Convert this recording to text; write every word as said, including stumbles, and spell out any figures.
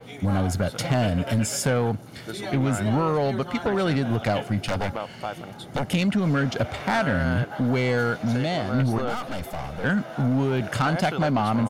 when I was about ten, and so it was rural, but people really did look out for each other. There came to emerge a pattern where men, who were not my father, would contact my mom and